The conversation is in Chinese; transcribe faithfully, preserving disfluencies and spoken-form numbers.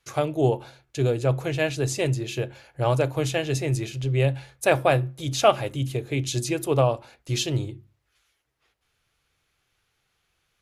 穿过这个叫昆山市的县级市，然后在昆山市县级市这边再换地上海地铁，可以直接坐到迪士尼。